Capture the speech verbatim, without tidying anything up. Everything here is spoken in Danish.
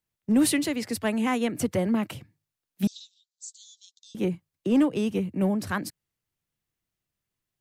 Nu synes jeg, vi skal springe her hjem til Danmark. Vi har stadigvæk ikke, endnu ikke nogen trans